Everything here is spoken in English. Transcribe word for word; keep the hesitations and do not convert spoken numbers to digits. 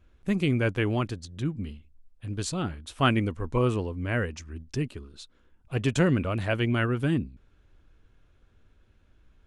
thinking that they wanted to dupe me, and besides, finding the proposal of marriage ridiculous, I determined on having my revenge.